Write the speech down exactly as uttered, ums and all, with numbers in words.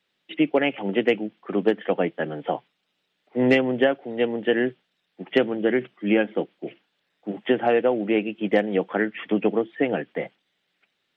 십 위권의 경제대국 그룹에 들어가 있다면서 국내 문제와 국내 문제를 국제 문제를 분리할 수 없고 국제사회가 우리에게 기대하는 역할을 주도적으로 수행할 때